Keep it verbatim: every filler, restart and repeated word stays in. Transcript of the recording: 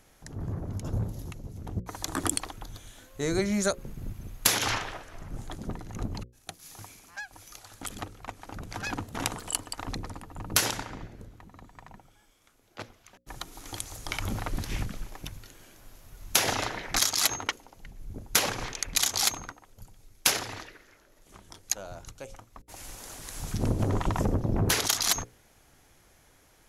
E che ci sa. Ok.